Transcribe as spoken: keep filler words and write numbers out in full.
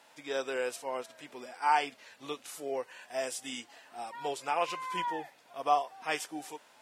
together as far as the people that I looked for as the uh, most knowledgeable people about high school football.